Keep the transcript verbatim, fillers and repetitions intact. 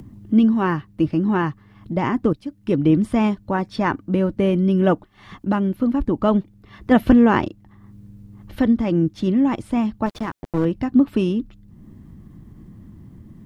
Ninh Hòa, tỉnh Khánh Hòa đã tổ chức kiểm đếm xe qua trạm bê o tê Ninh Lộc bằng phương pháp thủ công, tức là phân loại, phân thành chín loại xe qua trạm với các mức phí.